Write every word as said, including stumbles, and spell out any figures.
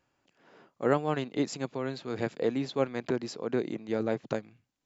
around one in eight Singaporeans will have at least one mental disorder in their lifetime